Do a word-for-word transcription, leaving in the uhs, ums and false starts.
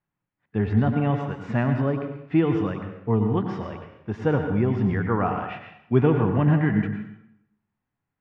There's nothing else that sounds like, feels like, or looks like the set of wheels in your garage. With over one hundred